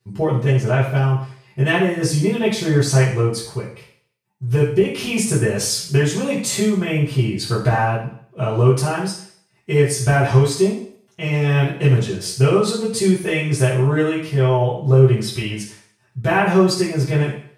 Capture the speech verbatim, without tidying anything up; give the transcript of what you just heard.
important things that I've found, and that is you need to make sure your site loads quick. The big keys to this, there's really two main keys for bad uh, load times. It's bad hosting and images. Those are the two things that really kill loading speeds. Bad hosting is going to